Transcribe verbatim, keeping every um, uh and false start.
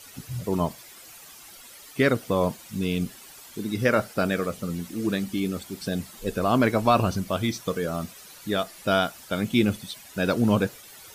runo kertoo, niin jotenkin herättää Nerudasta uuden kiinnostuksen Etelä-Amerikan varhaisempaan historiaan. Ja tämä tällainen kiinnostus näitä unohdet,